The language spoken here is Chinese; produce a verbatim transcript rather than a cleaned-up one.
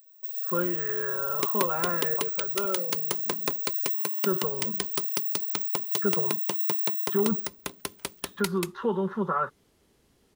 所以后来反正这种各种纠就是错综复杂的